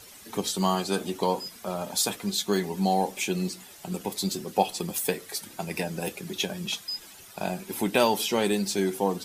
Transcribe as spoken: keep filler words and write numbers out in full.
customizer. You've got uh, a second screen with more options, and the buttons at the bottom are fixed, and again they can be changed. Uh, if we delve straight into, for